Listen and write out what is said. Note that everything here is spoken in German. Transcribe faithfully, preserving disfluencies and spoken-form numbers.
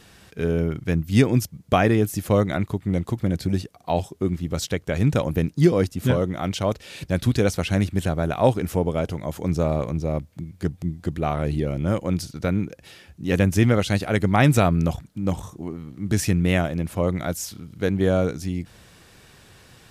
äh, wenn wir uns beide jetzt die Folgen angucken, dann gucken wir natürlich auch irgendwie, was steckt dahinter. Und wenn ihr euch die Folgen ja. anschaut, dann tut ihr das wahrscheinlich mittlerweile auch in Vorbereitung auf unser, unser Ge- Geblare hier. Ne? Und dann, ja, dann sehen wir wahrscheinlich alle gemeinsam noch, noch ein bisschen mehr in den Folgen, als wenn wir sie